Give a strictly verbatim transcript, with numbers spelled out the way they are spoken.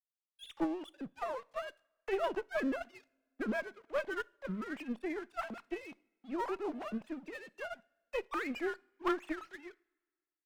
School and power plant, it'll depend on you. No matter the weather, emergency, or time of day, you're the one to get it done. And Granger, we're here for you.